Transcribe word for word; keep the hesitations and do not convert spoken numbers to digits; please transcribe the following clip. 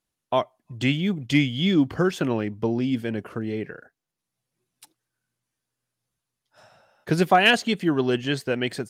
are, do you do you personally believe in a creator? Because if I ask you if you're religious, that makes it